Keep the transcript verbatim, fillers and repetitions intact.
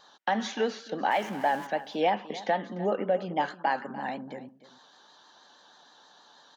Anschluss zum Eisenbahnverkehr bestand nur über die Nachbargemeinden.